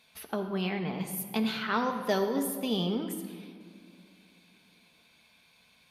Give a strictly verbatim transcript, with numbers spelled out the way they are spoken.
awareness and how those things